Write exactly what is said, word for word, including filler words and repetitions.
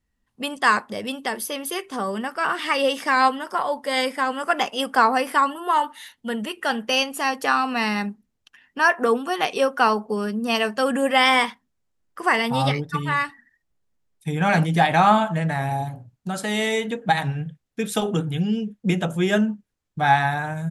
Biên tập để biên tập xem xét thử nó có hay hay không, nó có ok không, nó có đạt yêu cầu hay không, đúng không? Mình viết content sao cho mà nó đúng với lại yêu cầu của nhà đầu tư đưa ra, có phải là như vậy Ừ không thì ha? thì nó là như vậy đó, nên là nó sẽ giúp bạn tiếp xúc được những biên tập viên và